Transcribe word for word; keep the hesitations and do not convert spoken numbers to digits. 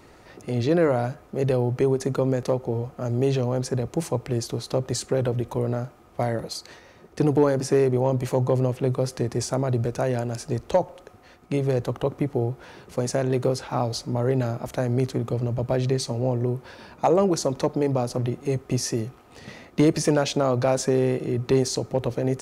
In general, may they obey what the government talk and measure when they put for place to stop the spread of the coronavirus. Tinubu when say we want before governor of Lagos State is some of the better and as they talked, give uh, talk talk people for inside Lagos House Marina after I meet with Governor Babajide Sanwo-Olu, along with some top members of the A P C. The A P C National guy say they in support of anything